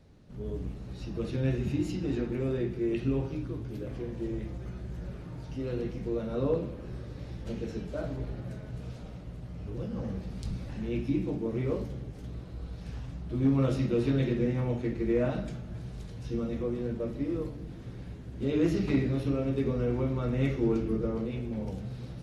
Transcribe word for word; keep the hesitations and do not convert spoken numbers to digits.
Situaciones difíciles, yo creo de que es lógico que la gente quiera el equipo ganador, hay que aceptarlo. Pero bueno, mi equipo corrió, tuvimos las situaciones que teníamos que crear, se manejó bien el partido, y hay veces que no solamente con el buen manejo o el protagonismo